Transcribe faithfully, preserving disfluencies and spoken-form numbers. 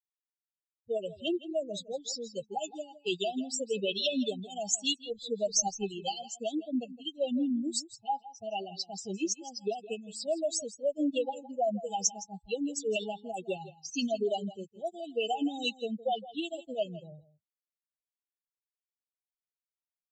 Por ejemplo, los bolsos de playa, que ya no se deberían llamar así por su versatilidad, se han convertido en un must-have para las fashionistas, ya que no solo se pueden llevar durante las vacaciones o en la playa, sino durante todo el verano y con cualquier atuendo.